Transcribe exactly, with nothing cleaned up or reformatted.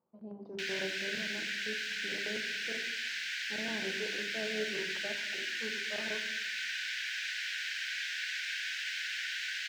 ahindurwa Bazabona Kristo Yesu umwanzi uzaheruka gukurwaho